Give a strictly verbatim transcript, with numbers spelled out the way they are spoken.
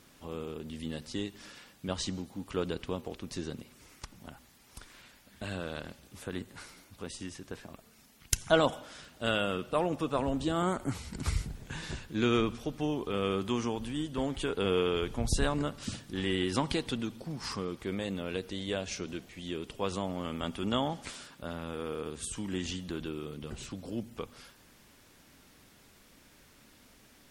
euh, du vinatier. Merci beaucoup Claude, à toi pour toutes ces années. Voilà. Euh, il fallait préciser cette affaire-là. Alors, euh, parlons peu, parlons bien. Le propos euh, d'aujourd'hui donc euh, concerne les enquêtes de coûts euh, que mène l'A T I H depuis euh, trois ans euh, maintenant, euh, sous l'égide d'un sous-groupe